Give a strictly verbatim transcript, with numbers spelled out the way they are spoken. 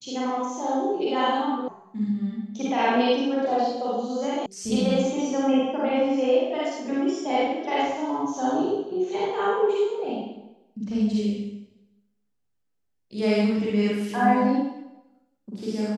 tinha uma opção ligada a uma uhum. que tá meio que por trás de todos os eventos. Sim. E eles precisam meio que sobreviver pra descobrir o mistério por trás dessa maldição e enfrentar a morte também. Entendi. E aí no primeiro filme, aí, o que que